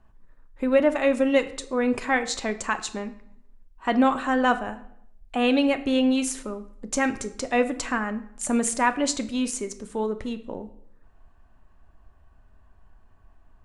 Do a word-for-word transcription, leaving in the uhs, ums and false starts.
who would have overlooked or encouraged her attachment, had not her lover, aiming at being useful, attempted to overturn some established abuses before the people.